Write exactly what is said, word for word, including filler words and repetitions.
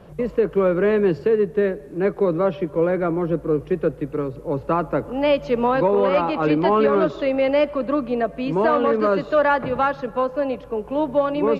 Isteklo je vreme, sedite, neko od vaših kolega može pročitati ostatak govora. Neće moje kolege čitati ono što im je neko drugi napisao, možda se to radi u vašem poslaničkom klubu, oni imaju